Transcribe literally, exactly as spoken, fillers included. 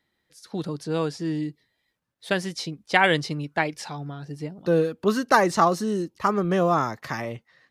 户头之后是算是请家人请你代抄吗？是这样吗？对，不是代抄，是他们没有办法开，